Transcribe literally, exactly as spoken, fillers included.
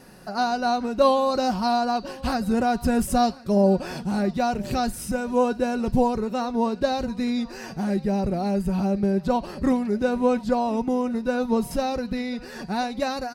علم دار حرم حضرت سقا، اگر خسته و دل پر غم و دردی، اگر از همه جا رونده و جا مونده و سردی، اگر